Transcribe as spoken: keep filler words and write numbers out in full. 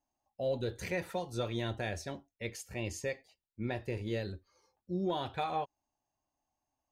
ont de très fortes orientations extrinsèques matérielles ou encore